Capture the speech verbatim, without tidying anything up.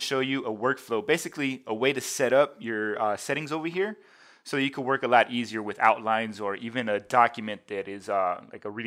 show you a workflow, basically a way to set up your uh, settings over here so you can work a lot easier with outlines or even a document that is uh, like a really